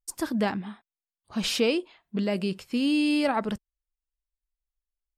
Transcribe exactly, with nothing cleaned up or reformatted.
استخدامها، وهالشي بنلاقيه كثير عبر